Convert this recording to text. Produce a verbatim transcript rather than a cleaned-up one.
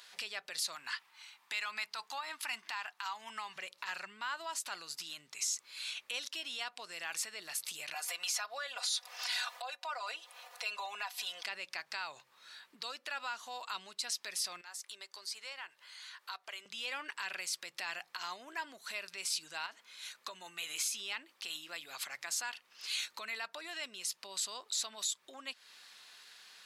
aquella persona, pero me tocó enfrentar a un hombre armado hasta los dientes. Él quería apoderarse de las tierras de mis abuelos. Hoy por hoy tengo una finca de cacao. Doy trabajo a muchas personas y me consideran. Aprendieron a respetar a una mujer de ciudad como me decían que iba yo a fracasar. Con el apoyo de mi esposo somos un equipo.